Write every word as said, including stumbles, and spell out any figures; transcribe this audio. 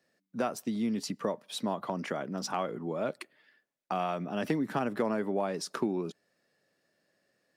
that's the Unity prop smart contract, and that's how it would work. Um, and I think we've kind of gone over why it's cool.